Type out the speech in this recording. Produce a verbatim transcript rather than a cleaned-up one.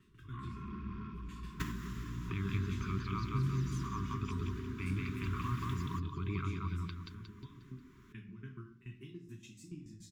There is a post office off of the little bank and hospital on Woody Island. And whatever it is that she sees is